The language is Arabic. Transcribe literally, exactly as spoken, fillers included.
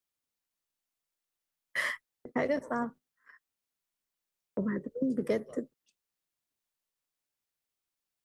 حاجة صعبة. وبعدين بجد